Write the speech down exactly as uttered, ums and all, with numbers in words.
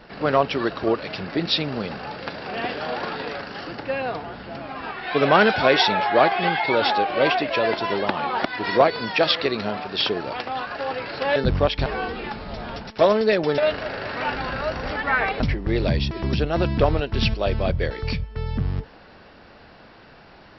went on to record a convincing win. Good girl. For the minor placings, Wrighton and Callista raced each other to the line, with Wrighton just getting home for the silver. In the cross-country, following their win country relays, it was another dominant display by Berwick.